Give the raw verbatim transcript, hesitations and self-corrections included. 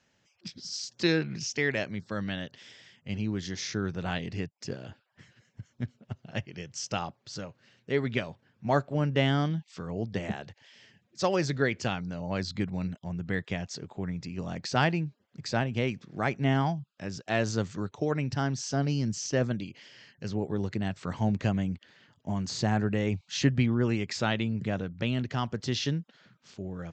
just stood, stared at me for a minute, and he was just sure that I had hit, uh, I had hit stop. So there we go. Mark one down for old Dad. It's always a great time, though. Always a good one on the Bearcats, according to Eli. Exciting, exciting. Hey, right now, as as of recording time, sunny and seventy is what we're looking at for homecoming on Saturday. Should be really exciting. Got a band competition for uh,